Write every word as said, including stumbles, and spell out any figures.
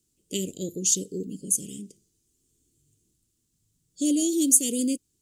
در آغوش او می‌گذارند. حالا همسران